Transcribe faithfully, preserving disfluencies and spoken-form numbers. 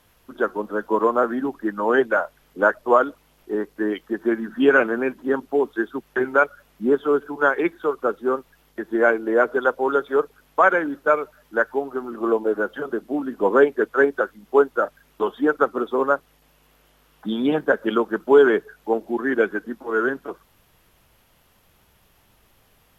lucha contra el coronavirus, que no es la, la actual, este, que se difieran en el tiempo, se suspendan, y eso es una exhortación que se le hace a la población para evitar la conglomeración de públicos, veinte, treinta, cincuenta, doscientas personas, quinientas, que es lo que puede concurrir a ese tipo de eventos.